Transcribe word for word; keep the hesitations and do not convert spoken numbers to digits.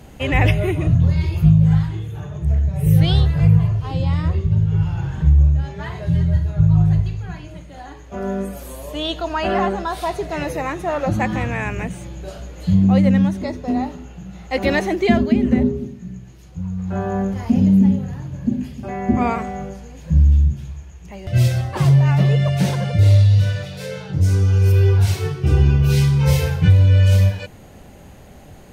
Sí, allá. Sí, como ahí les hace más fácil cuando se van, solo lo sacan nada más. Hoy tenemos que esperar. El que no ha sentido Wilder. A él está llorando. Oh.